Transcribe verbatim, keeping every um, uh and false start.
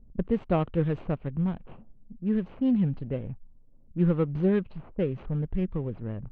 But this doctor has suffered much. You have seen him today. You have observed his face when the paper was read.